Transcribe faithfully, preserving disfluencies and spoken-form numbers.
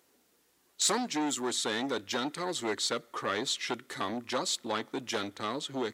Some Jews were saying that Gentiles who accept Christ should come just like the Gentiles who